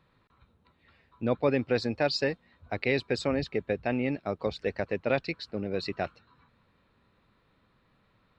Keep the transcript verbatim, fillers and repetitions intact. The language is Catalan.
No poden presentar-se aquelles persones que pertanyin al cos de catedràtics d'universitat.